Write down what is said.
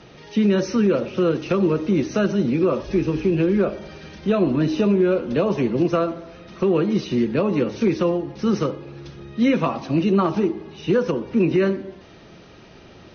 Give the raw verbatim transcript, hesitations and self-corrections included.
今年四月是全国第三十一个税收宣传月，让我们相约辽水龙山，和我一起了解税收知识，依法诚信纳税，携手并肩。